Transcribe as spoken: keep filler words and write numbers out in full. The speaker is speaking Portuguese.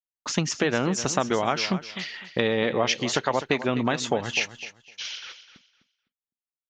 sem esperança, sabe, eu acho. É, eu acho que isso acaba pegando mais forte.